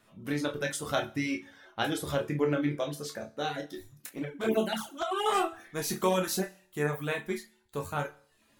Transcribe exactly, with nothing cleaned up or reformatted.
βρεις να πετάξεις το χαρτί, αλλιώς το χαρτί μπορεί να μείνει πάνω στα σκατά και είναι φανταστικό. Να σηκώνεσαι και να βλέπεις το χαρτί.